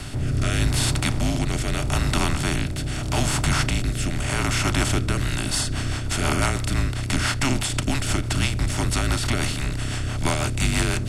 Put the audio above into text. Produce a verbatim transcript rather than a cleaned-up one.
Einst geboren auf einer anderen Welt, aufgestiegen zum Herrscher der Verdammnis, verraten, gestürzt und vertrieben von seinesgleichen, war er